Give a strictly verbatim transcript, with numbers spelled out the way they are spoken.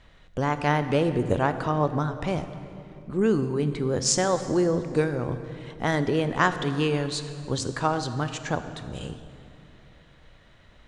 Black-eyed baby that I called my pet grew into a self-willed girl, and in after years was the cause of much trouble to me.